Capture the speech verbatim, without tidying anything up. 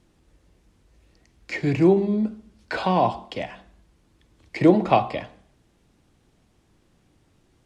Krumkake. Krumkake.